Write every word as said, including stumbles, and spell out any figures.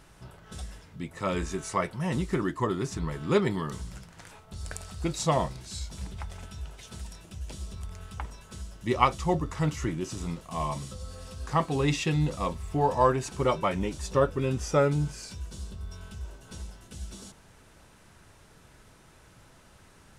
because it's like, man, you could have recorded this in my living room. Good songs. The October Country. This is a um, compilation of four artists put out by Nate Starkman and Sons.